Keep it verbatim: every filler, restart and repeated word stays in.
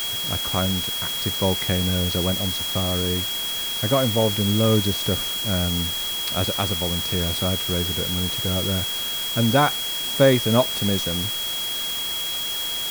I climbed active volcanoes, I went on safari. I got involved in loads of stuff um, as, a, as a volunteer, so I had to raise a bit of money to go out there. And that faith and optimism